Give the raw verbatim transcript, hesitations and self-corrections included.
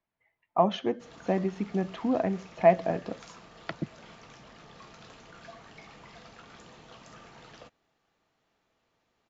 Auschwitz sei die Signatur eines Zeitalters.